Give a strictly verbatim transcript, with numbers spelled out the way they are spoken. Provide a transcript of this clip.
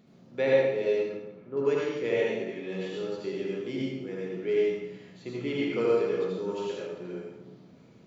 Back then, nobody cared if the National Stadium leaked when it rained simply because there was no shelter.